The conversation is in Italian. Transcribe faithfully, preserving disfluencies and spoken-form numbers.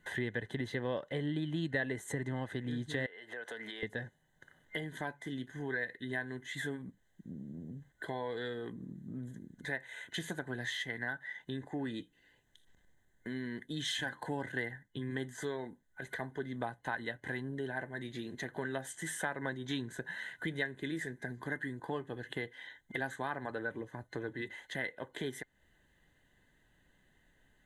Sì, perché dicevo, è lì lì dall'essere di nuovo felice e glielo togliete. E infatti lì pure li hanno ucciso. co- eh, cioè, c'è stata quella scena in cui mm, Isha corre in mezzo al campo di battaglia, prende l'arma di Jinx, cioè con la stessa arma di Jinx, quindi anche lì sente ancora più in colpa perché è la sua arma ad averlo fatto, capi? Cioè, ok,